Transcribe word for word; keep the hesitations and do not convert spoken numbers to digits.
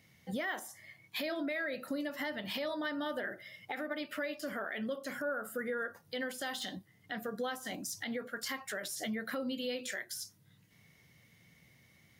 Yes. Hail Mary, Queen of Heaven, hail my mother. Everybody pray to her and look to her for your intercession and for blessings and your protectress and your co-mediatrix.